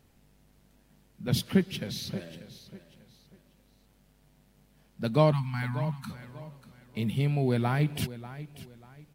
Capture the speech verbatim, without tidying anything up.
The scripture says, the God of my rock, in him will I trust.